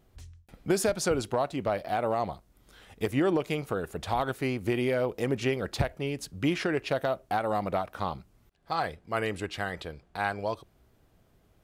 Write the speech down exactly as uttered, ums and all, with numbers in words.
This episode is brought to you by Adorama. If you're looking for photography, video, imaging, or tech needs, be sure to check out Adorama dot com. Hi, my name is Rich Harrington, and welcome.